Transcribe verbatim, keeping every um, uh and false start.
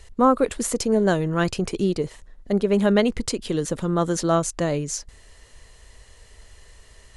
Margaret was sitting alone writing to Edith and giving her many particulars of her mother's last days.